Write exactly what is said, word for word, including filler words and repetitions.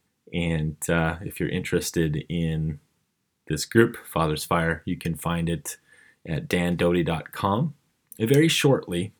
And uh, if you're interested in this group, Father's Fire, you can find it at dan doty dot com. And very shortly,